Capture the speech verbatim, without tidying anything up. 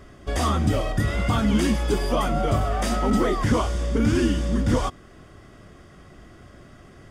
Thunder, unleash the thunder, and wake up, believe we got